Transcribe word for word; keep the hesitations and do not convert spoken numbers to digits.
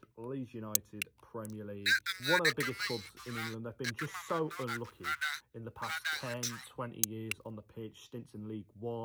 Leeds United, Premier League, one of the biggest clubs in England. They've been just so unlucky in the past ten, twenty years on the pitch, stints in League One.